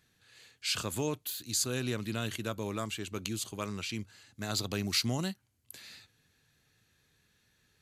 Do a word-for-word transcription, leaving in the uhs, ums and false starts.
שכבות, ישראל היא המדינה היחידה בעולם שיש בה גיוס חובה לנשים מאז ארבעים ושמונה.